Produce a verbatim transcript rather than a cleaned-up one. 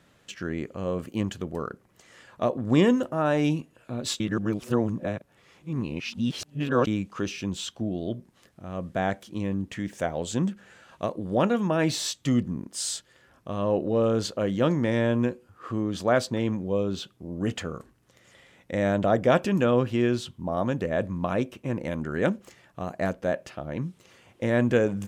history of Into the Word. Uh, when I uh, started at a Christian school uh, back in two thousand, uh, one of my students uh, was a young man whose last name was Ritter. And I got to know his mom and dad, Mike and Andrea, uh, at that time. And uh,